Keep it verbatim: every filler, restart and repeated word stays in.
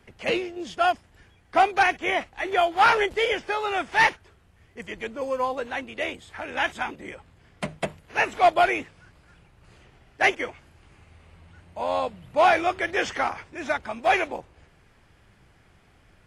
the keys and stuff. Come back here, and your warranty is still in effect. If you can do it all in ninety days. How does that sound to you? Let's go, buddy. Thank you. Oh, boy, look at this car. This is a convertible.